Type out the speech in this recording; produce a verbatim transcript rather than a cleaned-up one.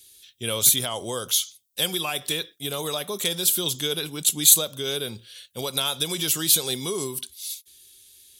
you know, see how it works. And we liked it. You know, we're like, okay, this feels good. It's, we slept good and, and whatnot. Then we just recently moved.